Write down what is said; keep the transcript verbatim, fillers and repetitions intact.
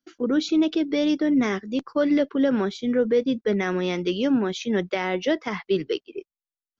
فروش اینه که برید و نقدی کل پول ماشین رو بدید به نمایندگی و ماشین رو درجا تحویل بگیرید.